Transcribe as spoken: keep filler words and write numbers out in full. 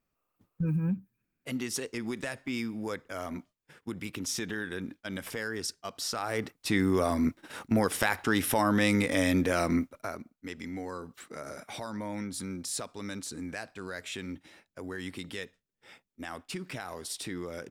Mhm. And is it would that be what, um, would be considered an a nefarious upside to, um, more factory farming and, um, um, maybe more, uh, hormones and supplements in that direction, uh, where you could get now two cows to, uh